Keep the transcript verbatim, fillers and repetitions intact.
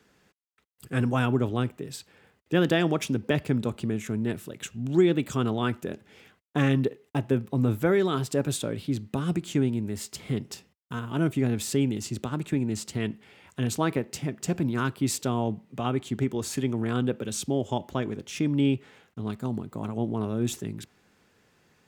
and why I would have liked this. The other day, I'm watching the Beckham documentary on Netflix. Really kind of liked it. And at the on the very last episode, he's barbecuing in this tent. Uh, I don't know if you guys have seen this. He's barbecuing in this tent, and it's like a te- teppanyaki-style barbecue. People are sitting around it, but a small hot plate with a chimney. I'm like, oh my God, I want one of those things.